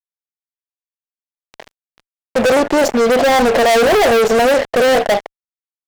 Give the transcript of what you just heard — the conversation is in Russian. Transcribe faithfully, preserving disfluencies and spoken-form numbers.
Убери песню Юлианы Карауловой из моих треков.